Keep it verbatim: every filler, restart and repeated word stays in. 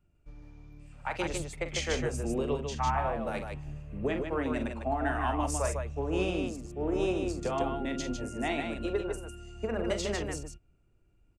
I can just picture this little child like whimpering in the corner, almost like, please, please don't mention his name. Even, even the mention of his